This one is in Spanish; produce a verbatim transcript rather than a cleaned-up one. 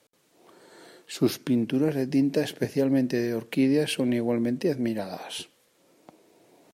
Sus pinturas de tinta, especialmente de orquídeas, son igualmente admiradas.